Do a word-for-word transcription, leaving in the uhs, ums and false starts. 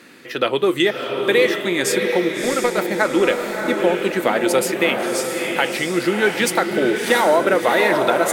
da rodovia, trecho conhecido como Curva da Ferradura e ponto de vários acidentes. Ratinho Júnior destacou que a obra vai ajudar a